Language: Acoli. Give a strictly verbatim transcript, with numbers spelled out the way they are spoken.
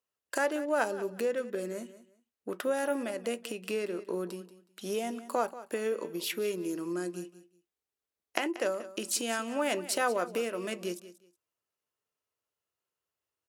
Kadi walo gedo bene otwero medde ki gedo odi pien kot pe obi cwe i nino magi. Ento i ceng ang'wen ca wabiro me dyeci